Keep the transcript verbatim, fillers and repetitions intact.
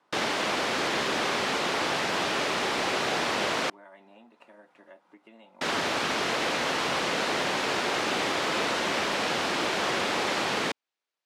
Where I named a character at the beginning.